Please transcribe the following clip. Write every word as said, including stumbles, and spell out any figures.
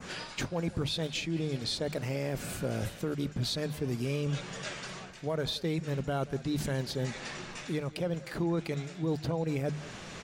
twenty percent shooting in the second half, uh, thirty percent for the game. What a statement about the defense. And, you know, Kevin Kuick and Will Toney had